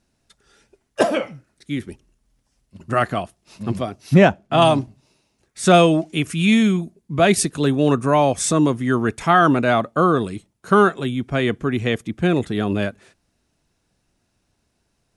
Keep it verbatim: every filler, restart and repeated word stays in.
Excuse me. Dry cough. I'm fine. Yeah. Um, so if you basically want to draw some of your retirement out early, currently you pay a pretty hefty penalty on that.